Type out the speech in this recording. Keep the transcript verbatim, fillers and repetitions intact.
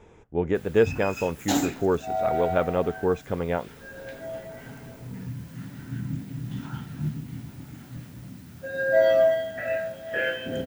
will get the discounts on future courses. I will have another course coming out.